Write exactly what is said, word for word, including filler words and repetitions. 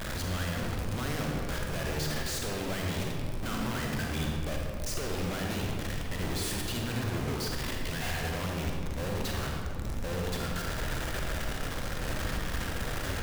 It's my own. My own. That is, stolen by me. Not mine, I mean, but stolen by me. And it was fifteen hundred rubles, and I had it on me all the time. All the time.